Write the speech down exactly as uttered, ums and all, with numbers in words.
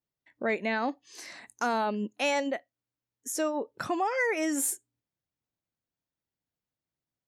right now. Um, and so Komar is